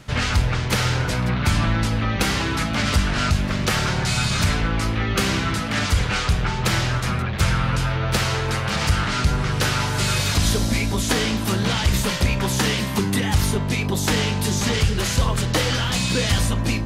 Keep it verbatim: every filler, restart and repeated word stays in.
Some people sing for life, some people sing for death, some people sing to sing the songs that they like best. Some people